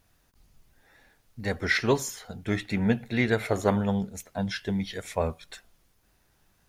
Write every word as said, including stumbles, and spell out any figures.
Der Beschluss durch die Mitgliederversammlung ist einstimmig erfolgt.